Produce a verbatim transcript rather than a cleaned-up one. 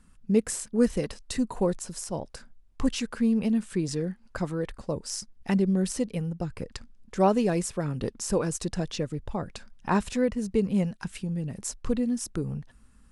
Mix with it two quarts of salt. Put your cream in a freezer, cover it close, and immerse it in the bucket. Draw the ice round it so as to touch every part. After it has been in a few minutes, put in a spoon,